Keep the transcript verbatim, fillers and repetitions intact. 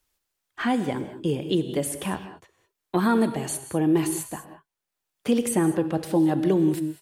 Hajen är Iddes katt och han är bäst på det mesta. Till exempel på att fånga blom